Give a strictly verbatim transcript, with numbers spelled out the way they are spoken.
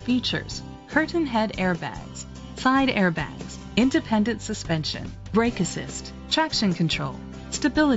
Features: curtain head airbags, side airbags, independent suspension, brake assist, traction control, stability